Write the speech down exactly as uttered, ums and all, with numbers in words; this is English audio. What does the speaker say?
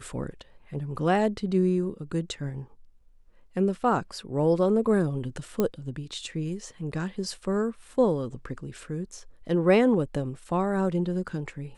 for it, and am glad to do you a good turn." And the fox rolled on the ground at the foot of the beech trees and got his fur full of the prickly fruits and ran with them far out into the country.